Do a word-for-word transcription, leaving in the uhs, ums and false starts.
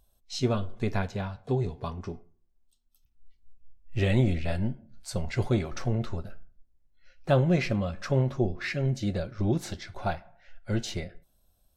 希望对大家都有帮助。人与人总是会有冲突的，但为什么冲突升级得如此之快，而且